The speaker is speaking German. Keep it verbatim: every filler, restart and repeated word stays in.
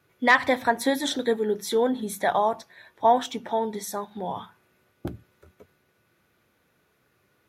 Nach der Französischen Revolution hieß der Ort "Branche du Pont de Saint-Maur".